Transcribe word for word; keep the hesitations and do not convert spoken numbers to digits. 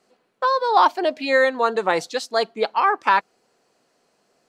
Though they'll often appear in one device just like the R PAC